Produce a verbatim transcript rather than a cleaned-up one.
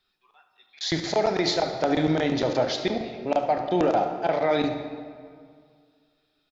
Si fóra dissabte, diumenge o festiu, l'apertura es realitzaria en horaris normals.